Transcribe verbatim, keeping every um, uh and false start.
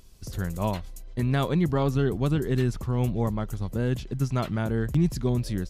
is turned off. And now in your browser, whether it is Chrome or Microsoft Edge, it does not matter. You need to go into your